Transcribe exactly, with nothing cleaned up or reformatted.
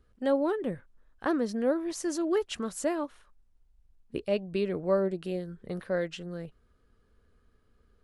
No wonder. I'm as nervous as a witch myself. The egg beater whirred again, encouragingly.